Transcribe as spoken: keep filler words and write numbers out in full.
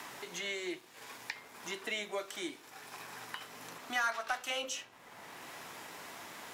de, de trigo aqui. Minha água tá quente.